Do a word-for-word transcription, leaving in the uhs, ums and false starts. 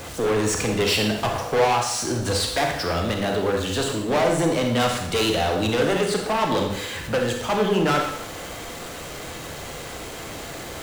for this condition across the spectrum. In other words, there just wasn't enough data. We know that it's a problem, but there's probably not